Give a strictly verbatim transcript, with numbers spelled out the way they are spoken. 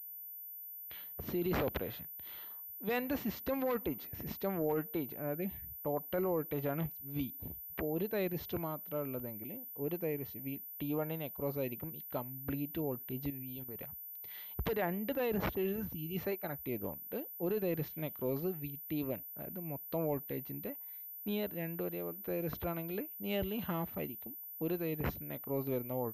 series operation. When the system voltage system voltage അതായത് total voltage ആണ് V. അപ്പോൾ ഒരു തൈറിസ്റ്റർ മാത്രമേ ഉള്ളതെങ്കിൽ ഒരു തൈറിസ്റ്റർ വി ടി വണ്ണിന് അക്രോസ് ആയിരിക്കും ഈ കംപ്ലീറ്റ് വോൾട്ടേജ് വിയും വരിക. ഇപ്പോൾ രണ്ട് തൈറിസ്റ്റേഴ്സ് സീരീസ് ആയി കണക്ട് ചെയ്തുകൊണ്ട് ഒരു തൈറിസ്റ്ററിന് അക്രോസ് വി ടി വൺ അതായത് മൊത്തം വോൾട്ടേജിൻ്റെ നിയർ രണ്ട് ഒരേപോലത്തെ തൈറിസ്റ്റർ ആണെങ്കിൽ നിയർലി ഹാഫ് ആയിരിക്കും ഒരു തൈറിസ്റ്ററിന് അക്രോസ് വരുന്ന വോൾട്ടേജ്.